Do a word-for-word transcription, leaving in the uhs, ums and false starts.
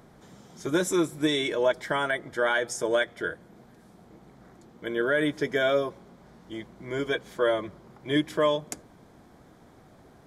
So this is the electronic drive selector. When you're ready to go, you move it from neutral